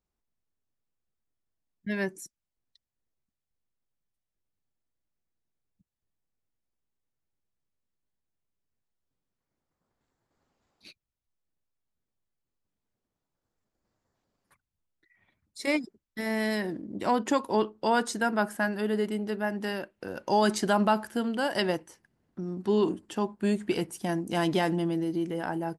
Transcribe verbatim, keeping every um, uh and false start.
Evet. Şey, e, o çok o, o açıdan bak, sen öyle dediğinde ben de e, o açıdan baktığımda evet, bu çok büyük bir etken, yani gelmemeleriyle alakalı.